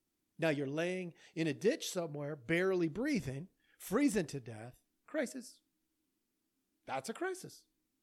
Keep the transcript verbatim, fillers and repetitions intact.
Now you're laying in a ditch somewhere, barely breathing, freezing to death. Crisis. That's a crisis.